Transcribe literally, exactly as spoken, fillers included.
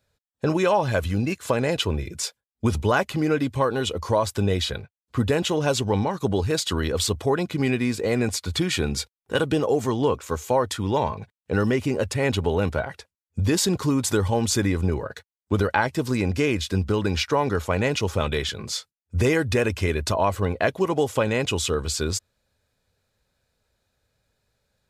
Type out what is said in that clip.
And we all have unique financial needs. With Black community partners across the nation, Prudential has a remarkable history of supporting communities and institutions that have been overlooked for far too long and are making a tangible impact. This includes their home city of Newark, where they're actively engaged in building stronger financial foundations. They are dedicated to offering equitable financial services